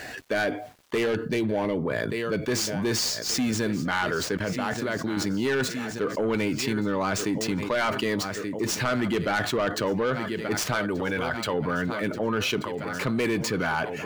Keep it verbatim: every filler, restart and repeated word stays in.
that they are they want to win. They are, that this this season matters. They've had back-to-back losing years. They're oh and eighteen in their last eighteen playoff games. It's time to get back to October. It's time to win in October, and, and ownership committed to that.